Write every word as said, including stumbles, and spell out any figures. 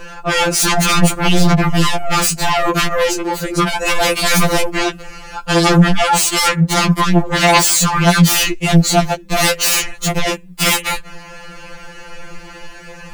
And sometimes reasonable was terrible and reasonable things about their like have a little bit. I remember starting dumping raw sewage into the ditch to the dick.